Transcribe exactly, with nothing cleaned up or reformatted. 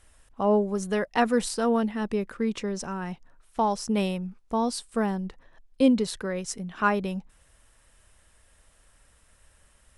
Oh, was there ever so unhappy a creature as I? False name, false friend, in disgrace, in hiding.